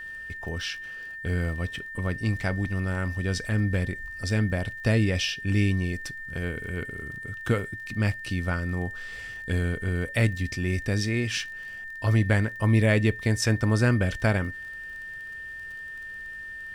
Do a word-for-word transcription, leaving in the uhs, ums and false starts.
vagy, vagy inkább úgy mondanám, hogy az ember, az ember teljes lényét ö, ö, megkívánó ö, ö, együttlétezés, amiben, amire egyébként szerintem az ember terem